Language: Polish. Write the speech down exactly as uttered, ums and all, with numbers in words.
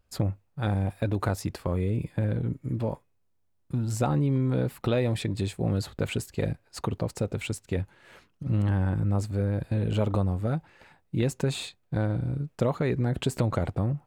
edukacji twojej, bo zanim wkleją się gdzieś w umysł te wszystkie skrótowce, te wszystkie nazwy żargonowe, jesteś trochę jednak czystą kartą